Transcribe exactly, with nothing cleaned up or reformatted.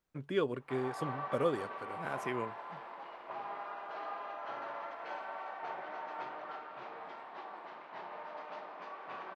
sentido porque son parodias, pero Ah, sí, po.